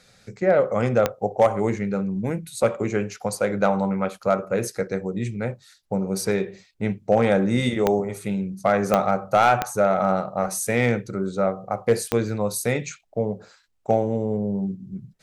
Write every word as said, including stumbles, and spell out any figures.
que ainda ocorre hoje, ainda muito, só que hoje a gente consegue dar um nome mais claro para isso, que é terrorismo, né? Quando você impõe ali, ou enfim, faz a, ataques a, a, a centros, a, a pessoas inocentes com, com